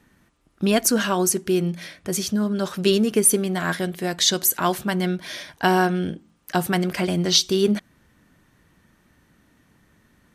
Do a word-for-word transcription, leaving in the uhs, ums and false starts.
mehr zu Hause bin, dass ich nur noch wenige Seminare und Workshops auf meinem, ähm, auf meinem Kalender stehen